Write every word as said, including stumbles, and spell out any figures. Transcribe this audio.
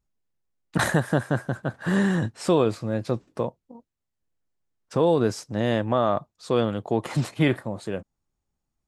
そうですね、ちょっと。そうですね。まあ、そういうのに貢献できるかもしれない。